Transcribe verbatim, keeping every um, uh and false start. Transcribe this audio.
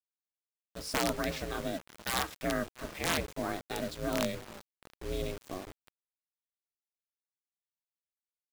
the celebration of it after preparing for it that is really meaningful.